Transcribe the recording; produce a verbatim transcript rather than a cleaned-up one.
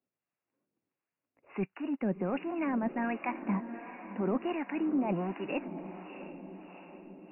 すっきりと上品な甘さを生かしたとろけるプリンが人気です。